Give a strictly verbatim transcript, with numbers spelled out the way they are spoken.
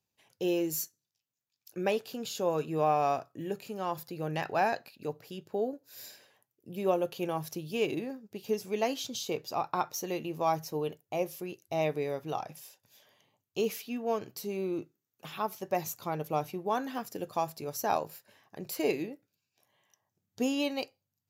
is making sure you are looking after your network, your people, you are looking after you, because relationships are absolutely vital in every area of life. If you want to have the best kind of life, you one have to look after yourself, and two, being